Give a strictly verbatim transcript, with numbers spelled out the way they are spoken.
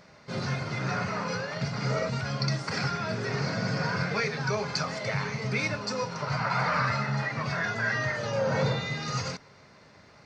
Way to go, tough guy. Beat him to a pulp.